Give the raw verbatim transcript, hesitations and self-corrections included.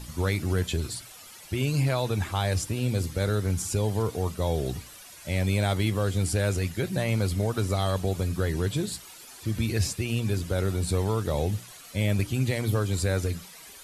great riches. Being held in high esteem is better than silver or gold. And the N I V version says, a good name is more desirable than great riches. To be esteemed is better than silver or gold. And the King James version says, a